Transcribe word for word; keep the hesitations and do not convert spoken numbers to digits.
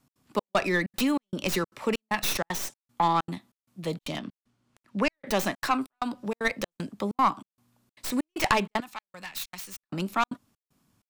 But what you're doing is you're putting that stress on the gym, where it doesn't come from, where it doesn't belong. So we need to identify where that stress is coming from